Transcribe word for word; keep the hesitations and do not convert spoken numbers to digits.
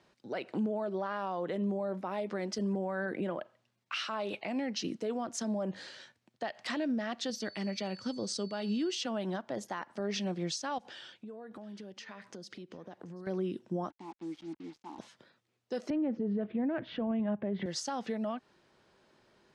like more loud and more vibrant and more, you know, high energy. They want someone that kind of matches their energetic level. So by you showing up as that version of yourself, you're going to attract those people that really want that version of yourself. The thing is, is if you're not showing up as yourself, you're not